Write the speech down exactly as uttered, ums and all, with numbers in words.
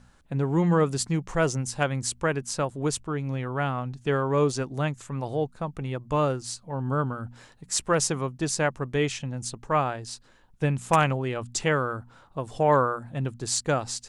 and the rumor of this new presence having spread itself whisperingly around, there arose at length from the whole company a buzz or murmur, expressive of disapprobation and surprise, then finally of terror, of horror, and of disgust.